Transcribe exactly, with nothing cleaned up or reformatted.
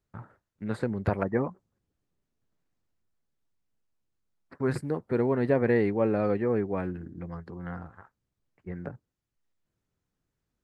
No sé montarla yo. Pues no, pero bueno, ya veré. Igual lo hago yo, igual lo mando a una tienda.